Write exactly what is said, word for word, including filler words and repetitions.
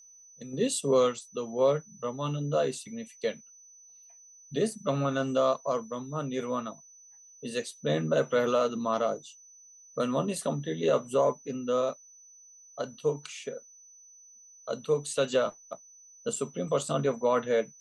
In this verse, the word Brahmananda is significant. This Brahmananda or Brahma Nirvana is explained by Prahlad Maharaj. When one is completely absorbed in the Adhoksha, Adhoksaja, the Supreme Personality of Godhead,